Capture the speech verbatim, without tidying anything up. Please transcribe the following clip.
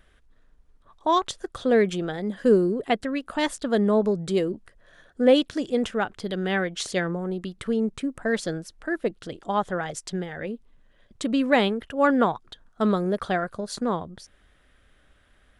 Ought the clergyman who, at the request of a noble duke, lately interrupted a marriage ceremony between two persons perfectly authorized to marry, to be ranked or not among the clerical snobs?